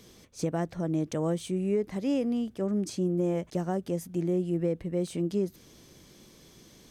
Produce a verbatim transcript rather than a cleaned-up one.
제바톤의 저슈유 다리니 겨름치네 야가게스 딜레 유베 페베슌기